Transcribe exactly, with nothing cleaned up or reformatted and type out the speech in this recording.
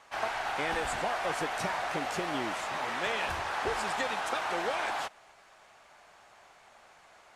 And his heartless attack continues. Oh, man, this is getting tough to watch.